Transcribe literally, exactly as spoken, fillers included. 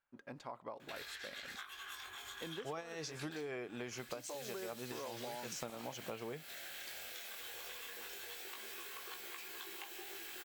and talk about lifespan. In this ouais, version, j'ai vu le, le jeu passer, j'ai regardé des gens, personnellement, j'ai pas joué.